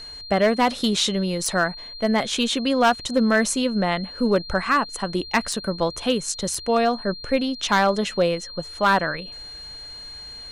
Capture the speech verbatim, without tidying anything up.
Better that he should amuse her than that she should be left to the mercy of men who would perhaps have the execrable taste to spoil her pretty childish ways with flattery.